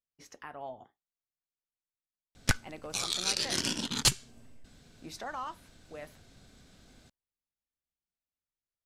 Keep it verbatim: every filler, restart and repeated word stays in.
at all. And it goes something like this. You start off with